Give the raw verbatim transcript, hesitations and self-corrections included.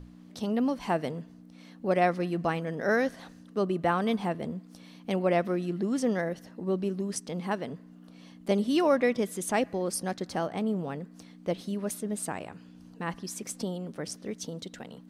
Kingdom of heaven. Whatever you bind on earth will be bound in heaven, and whatever you loose on earth will be loosed in heaven." Then he ordered his disciples not to tell anyone that he was the Messiah. Matthew sixteen, verse thirteen to twenty.